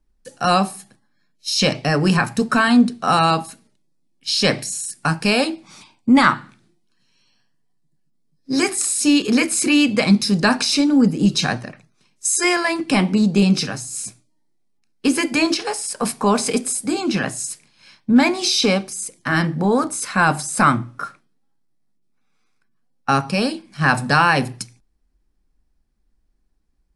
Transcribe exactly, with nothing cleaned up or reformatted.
of ship. Uh, we have two kind of ships. Okay. Now, let's see. Let's read the introduction with each other. Sailing can be dangerous. Is it dangerous? Of course, it's dangerous. Many ships and boats have sunk. Okay, have dived.